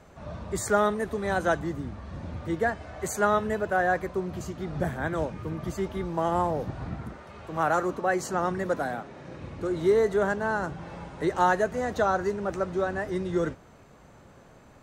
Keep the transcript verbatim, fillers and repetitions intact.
इस्लाम ने तुम्हें आज़ादी दी, ठीक है। इस्लाम ने बताया कि तुम किसी की बहन हो, तुम किसी की माँ हो, तुम्हारा रुतबा इस्लाम ने बताया। तो ये जो है ना, ये आ जाते हैं चार दिन मतलब जो है ना इन यूरोप